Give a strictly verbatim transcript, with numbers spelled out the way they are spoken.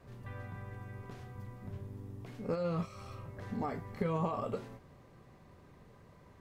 Ugh, my god.